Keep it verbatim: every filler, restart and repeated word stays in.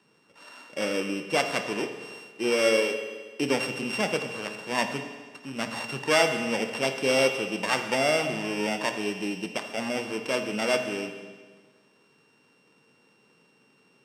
euh, le théâtre Apollo. Et, euh, et dans cette émission, en fait, on peut retrouver un peu n'importe quoi, des numéros de claquettes, des brass bands, ou encore des, des, des performances vocales de malades.